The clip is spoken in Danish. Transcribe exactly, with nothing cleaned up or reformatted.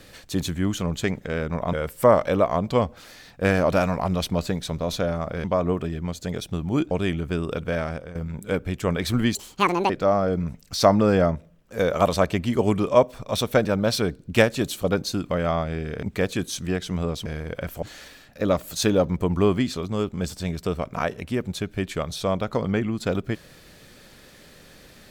til interviews og nogle ting øh, nogle andre, øh, før alle andre. Øh, og der er nogle andre små ting, som der også er øh, bare lå derhjemme, og så tænker jeg at smide dem ud. Fordele ved at være øh, Patreon. Eksempelvis, der øh, samlede jeg Uh, rettere sagt, jeg gik og ruttede op, og så fandt jeg en masse gadgets fra den tid, hvor jeg uh, gadgets virksomheder, som uh, er fra, eller sælger dem på en blød vis eller sådan noget, men så tænkte jeg i stedet for, nej, jeg giver dem til Patreon, så der kommer en mail ud til alle Patreon.